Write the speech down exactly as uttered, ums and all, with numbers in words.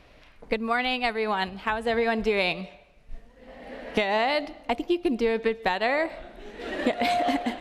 Good morning, everyone. How's everyone doing? Good? I think you can do a bit better.